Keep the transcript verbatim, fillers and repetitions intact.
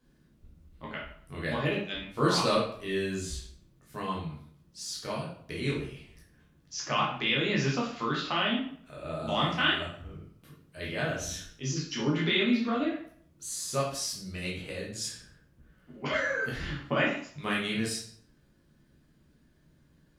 Okay. Well, hit it then. First up is from Scott Bailey. Scott Bailey? Is this a first time? Uh, Long time? I guess. Is this George Bailey's brother? Sups, Megheads. What? My name is